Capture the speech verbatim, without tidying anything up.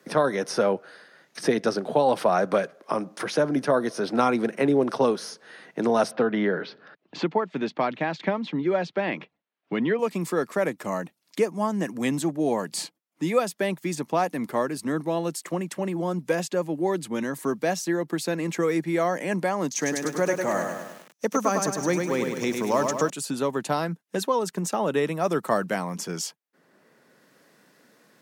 targets, so you could say it doesn't qualify, but on for seventy targets, there's not even anyone close in the last thirty years. Support for this podcast comes from U S. Bank. When you're looking for a credit card, get one that wins awards. The U S. Bank Visa Platinum Card is NerdWallet's twenty twenty-one Best of Awards winner for Best zero percent Intro A P R and Balance Transfer, Transfer Credit, credit Card. card. It provides, it provides a great, great way to pay for large purchases over time, as well as consolidating other card balances.